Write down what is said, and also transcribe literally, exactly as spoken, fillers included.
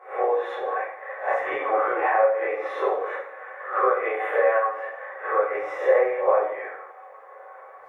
false way, as people who have been sought, who have been found, who have been saved by you.